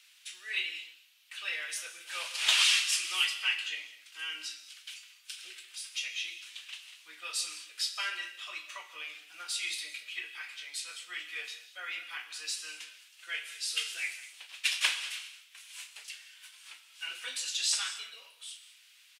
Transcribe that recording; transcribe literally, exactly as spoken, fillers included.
really clear is that we've got some nice packaging and oops, check sheet. We've got some expanded polypropylene, and that's used in computer packaging, so that's really good. Very impact resistant, great for this sort of thing. And the printer's just sat indoors.